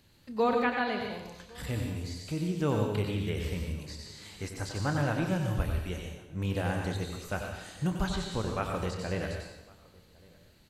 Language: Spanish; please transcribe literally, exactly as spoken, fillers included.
Gorka Talejo. Géminis, querido o queride Géminis, esta semana la vida no va a ir bien. Mira antes de cruzar, no pases por debajo de escaleras.